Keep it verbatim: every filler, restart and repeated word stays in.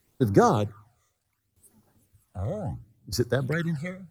with God. Oh, is it that bright in here?